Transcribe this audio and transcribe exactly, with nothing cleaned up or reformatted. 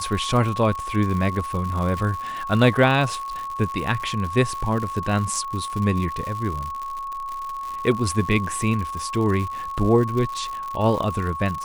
were shouted out through the megaphone, however, and I grasped that the action of this part of the dance was familiar to everyone. It was the big scene of the story, toward which all other events